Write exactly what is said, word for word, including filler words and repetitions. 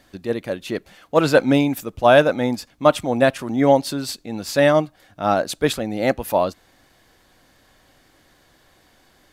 the dedicated chip. What does that mean for the player? That means much more natural nuances in the sound, uh, especially in the amplifiers.